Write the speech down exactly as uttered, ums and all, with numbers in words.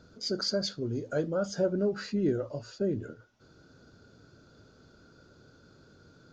Successfully, I must have no fear of failure.